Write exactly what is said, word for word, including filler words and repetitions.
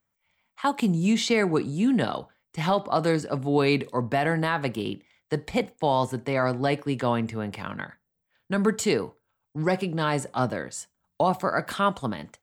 How can you share what you know to help others avoid or better navigate the pitfalls that they are likely going to encounter? Number two, recognize others. Offer a compliment